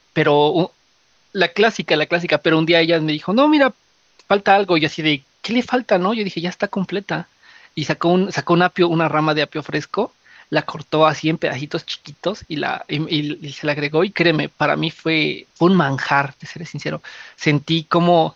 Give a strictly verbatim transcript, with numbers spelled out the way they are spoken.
pero uh, la clásica, la clásica, pero un día ella me dijo, no, mira, falta algo, y así de, ¿qué le falta, no? Yo dije, ya está completa, y sacó un, sacó un apio, una rama de apio fresco, la cortó así en pedacitos chiquitos, y la, y, y, y se la agregó, y créeme, para mí fue, fue un manjar, de ser sincero, sentí como